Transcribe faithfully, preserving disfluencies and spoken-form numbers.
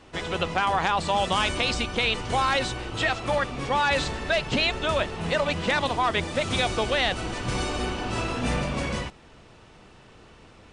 With the powerhouse all night, Kasey Kahne tries, Jeff Gordon tries, they can't do it. It'll be Kevin Harvick picking up the win.